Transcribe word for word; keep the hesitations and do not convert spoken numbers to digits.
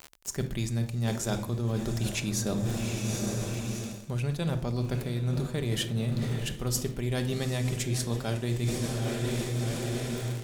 príznaky nejak zakodovať do tých čísel. Možno ťa napadlo také jednoduché riešenie, že proste priradíme nejaké číslo každej tej